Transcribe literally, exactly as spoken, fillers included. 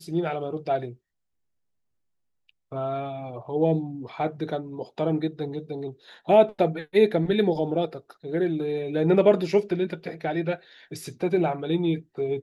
سنين على ما يرد عليه. فهو م- حد كان محترم جدا جدا جدا. اه طب ايه، كمل لي مغامراتك غير اللي... لان انا برضو شفت اللي انت بتحكي عليه ده، الستات اللي عمالين يت...